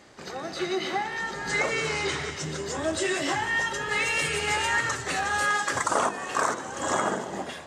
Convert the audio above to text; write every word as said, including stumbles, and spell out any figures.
Won't you help me? Won't you help me?